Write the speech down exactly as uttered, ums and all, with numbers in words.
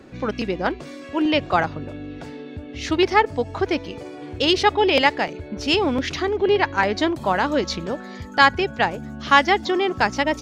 প্রতিবেদন উল্লেখ করা হলো। সুবিধার পক্ষ থেকে এই সকল এলাকায় যে অনুষ্ঠানগুলির আয়োজন করা হয়েছিল তাতে প্রায় হাজার জনের কাছাকাছি